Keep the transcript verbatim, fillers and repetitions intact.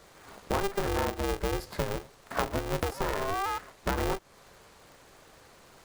One can imagine these two, coupled with the sound, running